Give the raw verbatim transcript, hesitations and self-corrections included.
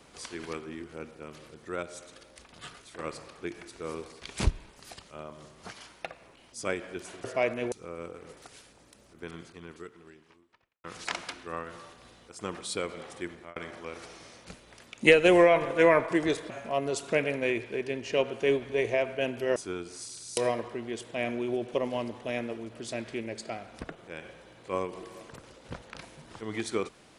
see whether you had um, addressed, as far as completeness goes, um, site distance uh, have been inadvertently removed. Drawing. That's number seven, Stephen Harding's letter. Yeah, they were on. They were on a previous on this printing. They they didn't show, but they they have been verified. We're on a previous plan. We will put them on the plan that we present to you next time. Okay. So can we just go